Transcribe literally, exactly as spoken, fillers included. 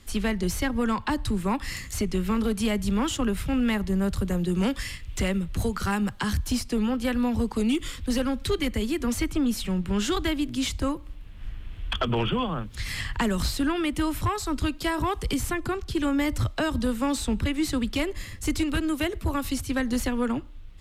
Festival de Cerf-Volant à Touvent. C'est de vendredi à dimanche sur le front de mer de Notre-Dame-de-Mont. Thème, programme, artistes mondialement reconnus. Nous allons tout détailler dans cette émission. Bonjour David Guichetot. Ah, bonjour. Alors, selon Météo France, entre quarante et cinquante kilomètres heure de vent sont prévus ce week-end. C'est une bonne nouvelle pour un festival de Cerf-Volant ?